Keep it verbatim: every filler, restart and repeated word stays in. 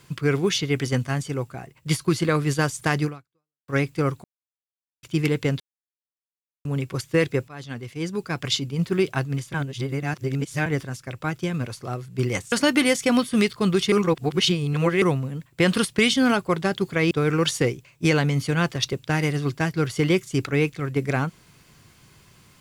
Pârvu și reprezentanții locali. Discuțiile au vizat stadiul proiectelor colectivele pentru unei postări pe pagina de Facebook a președintelui administrativ general de Emisarile Transcarpatia, Miroslav Biletsky. Miroslav Biletsky a mulțumit conducerea Europei și inimului român pentru sprijinul acordat ucrainitorilor săi. El a menționat așteptarea rezultatelor selecției proiectelor de grant